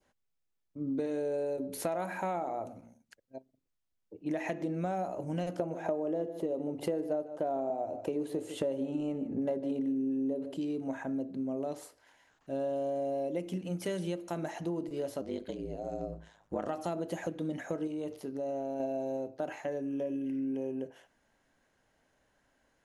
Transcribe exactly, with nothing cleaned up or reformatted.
ب- بصراحة، إلى حد ما هناك محاولات ممتازة ك- كيوسف شاهين، نادي اللبكي، محمد ملاص. آه، لكن الإنتاج يبقى محدود يا صديقي. آه، والرقابة تحد من حرية آه، طرح